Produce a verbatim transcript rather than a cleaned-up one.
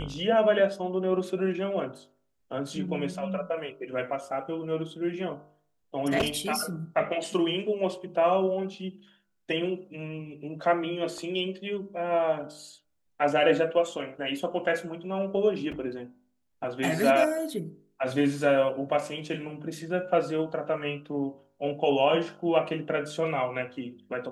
pedir a avaliação do neurocirurgião antes, antes de começar o Hum, tratamento. Ele vai passar pelo neurocirurgião. Então, a gente está certíssimo. tá construindo um hospital onde tem um, um, um caminho assim entre as, as áreas de atuações, né? Isso acontece muito na oncologia, por exemplo. Às É vezes, a, verdade. às vezes a, o paciente ele não precisa fazer o tratamento oncológico, aquele tradicional, né? Que vai